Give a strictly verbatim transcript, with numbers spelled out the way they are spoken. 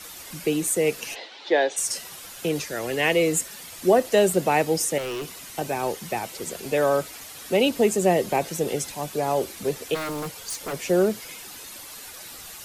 basic just intro, and that is, what does the Bible say about baptism? There are many places that baptism is talked about within Scripture,